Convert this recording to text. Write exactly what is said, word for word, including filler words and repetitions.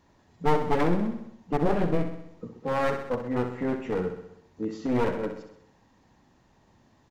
But then they want to make a part of your future. They see it as